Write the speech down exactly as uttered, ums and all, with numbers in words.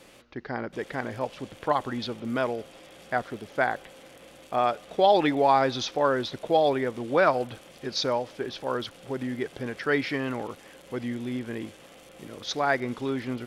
to kind of that kind of helps with the properties of the metal after the fact. Uh, quality-wise, as far as the quality of the weld itself, as far as whether you get penetration or whether you leave any, you know, slag inclusions